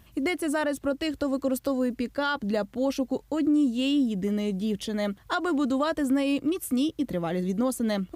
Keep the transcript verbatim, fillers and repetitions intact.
Йдеться зараз про тих, хто використовує пікап для пошуку однієї єдиної дівчини, аби будувати з неї міцні і тривалі відносини.